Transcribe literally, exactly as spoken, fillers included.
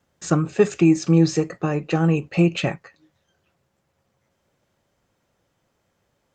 some fifties music by Johnny Paycheck.